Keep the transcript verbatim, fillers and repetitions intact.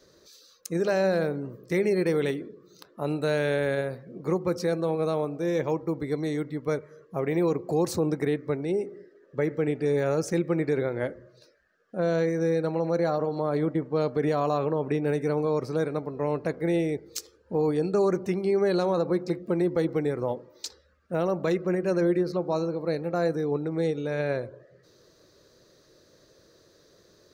இதில் தேநீர் இடைவேளை அந்த குரூப்பை சேர்ந்தவங்க தான் வந்து how to become a YouTuber அப்படின்னு ஒரு கோர்ஸ் வந்து க்ரியேட் பண்ணி பை பண்ணிவிட்டு அதாவது சேல் பண்ணிகிட்டு இருக்காங்க. இது நம்மளை மாதிரி ஆர்வமாக யூடியூப்பை பெரிய ஆளாகணும் அப்படின்னு நினைக்கிறவங்க ஒரு சிலர் என்ன பண்ணுறோம், டக்குனி ஓ எந்த ஒரு திங்கிங்குமே இல்லாமல் அதை போய் கிளிக் பண்ணி பை பண்ணிடுறோம். அதனால் பை பண்ணிவிட்டு அந்த வீடியோஸ்லாம் பார்த்ததுக்கப்புறம் என்னடா இது ஒன்றுமே இல்லை,